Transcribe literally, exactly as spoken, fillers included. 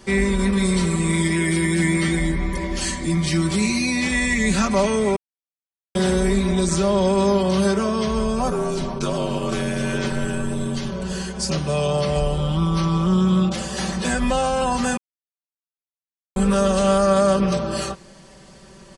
اینجوری هوا این ظاهرات داره. سلام امام